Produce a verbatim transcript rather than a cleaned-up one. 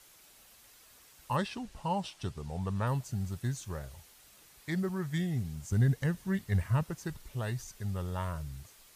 I shall pasture them on the mountains of Israel, in the ravines and in every inhabited place in the land.